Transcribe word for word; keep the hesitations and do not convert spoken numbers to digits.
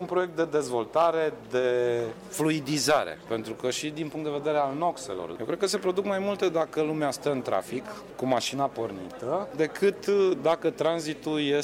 Un proiect de dezvoltare, de fluidizare, pentru că și din punct de vedere al noxelor. Eu cred că se produc mai multe dacă lumea stă în trafic, cu mașina pornită, decât dacă tranzitul este